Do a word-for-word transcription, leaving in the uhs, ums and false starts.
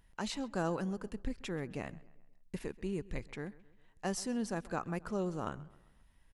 I shall go and look at the picture again, if it be a picture, as soon as I've got my clothes on.